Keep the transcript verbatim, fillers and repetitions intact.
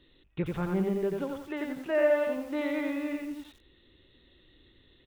Gefangen in der Sucht, lebenslänglich.